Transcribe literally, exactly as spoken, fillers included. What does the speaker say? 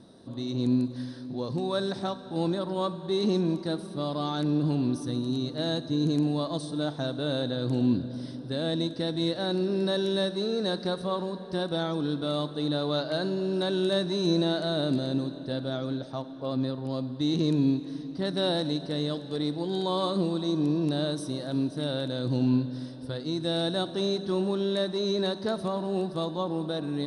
ربهم وهو الحق من ربهم كفر عنهم سيئاتهم وأصلح بالهم ذلك بأن الذين كفروا اتبعوا الباطل وأن الذين آمنوا اتبعوا الحق من ربهم كذلك يضرب الله للناس أمثالهم فإذا لقيتم الذين كفروا فضرب الرقاب